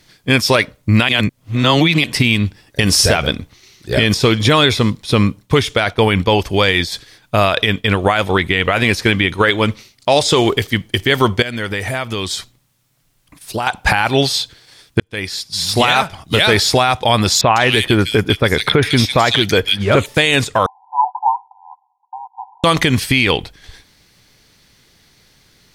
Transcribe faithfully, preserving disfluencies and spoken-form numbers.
And it's like nine, no, we need eighteen and seven. seven. Yeah. And so generally there's some some pushback going both ways uh, in, in a rivalry game. But I think it's going to be a great one. Also, if, you, if you've ever been there, they have those flat paddles that they slap yeah, that yeah. they slap on the side. It's, it's like a cushion side. The, yep. the fans are sunken field.